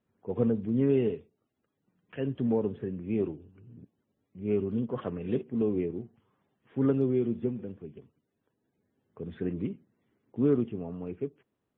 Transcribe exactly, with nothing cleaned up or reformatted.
kooku nag bu ñëwee xentu mboorum sëriñ bi wéeru wéeru niñ ko xamee lépp loo wéeru fu la nga wéeru jëm da nga koy jëm kon sëriñ bi ku wéeru ci moom mooy fépp